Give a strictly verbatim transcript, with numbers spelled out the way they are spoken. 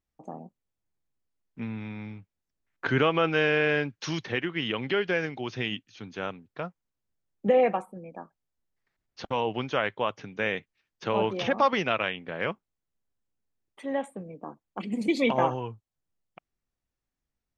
맞아요. 음, 그러면은 두 대륙이 연결되는 곳에 이- 존재합니까? 네, 맞습니다. 저 뭔지 알 것 같은데, 저 어디요? 케밥이 나라인가요? 틀렸습니다. 아닙니다. 어,